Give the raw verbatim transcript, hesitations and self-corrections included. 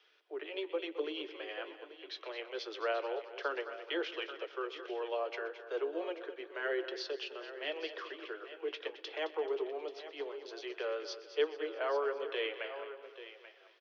Would anybody believe, ma'am, exclaimed Missus Rattle, turning fiercely to the first floor lodger, that a woman could be married to such an unmanly creature, which can tamper with a woman's feelings as he does, every hour in the day, ma'am?